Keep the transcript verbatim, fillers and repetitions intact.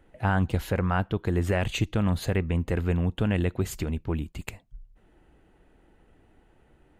Ha anche affermato che l'esercito non sarebbe intervenuto nelle questioni politiche.